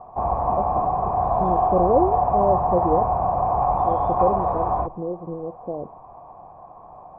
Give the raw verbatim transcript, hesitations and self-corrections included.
Второй совет, которым, мне кажется, нужно немножко